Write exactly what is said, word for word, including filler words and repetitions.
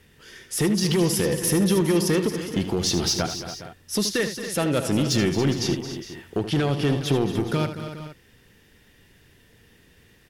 戦時行政、戦場行政と移行しました。そしてさんがつにじゅうごにち、沖縄県庁部下